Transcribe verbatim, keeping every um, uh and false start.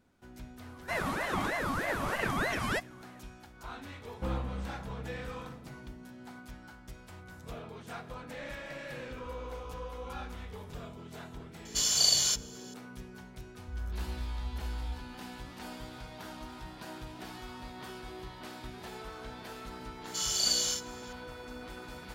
Amigo, vamos jaconeiro, vamos jaconeiro, amigo, vamos jaconeiro.